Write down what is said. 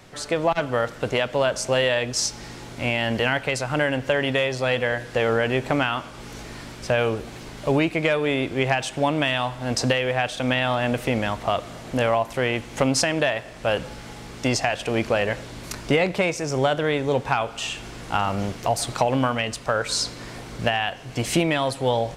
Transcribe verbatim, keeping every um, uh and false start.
Give live birth, but the epaulets lay eggs, and in our case one hundred thirty days later they were ready to come out. So a week ago we, we hatched one male, and today we hatched a male and a female pup. They were all three from the same day, but these hatched a week later. The egg case is a leathery little pouch, um, also called a mermaid's purse, that the females will